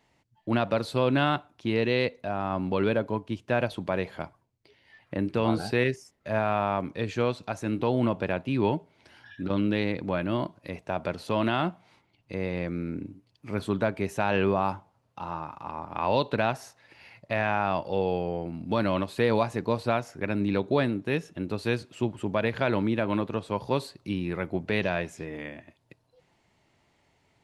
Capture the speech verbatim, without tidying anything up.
Una persona quiere am, volver a conquistar a su pareja. Vale. Entonces, am, ellos hacen todo un operativo donde, bueno, esta persona em, resulta que salva a, a- a otras, eh, o, bueno, no sé, o hace cosas grandilocuentes. Entonces, su, su pareja lo mira con otros ojos y recupera ese,